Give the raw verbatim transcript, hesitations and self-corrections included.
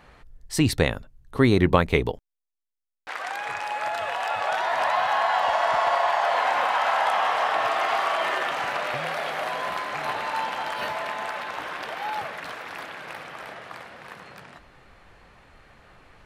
C-SPAN, created by cable.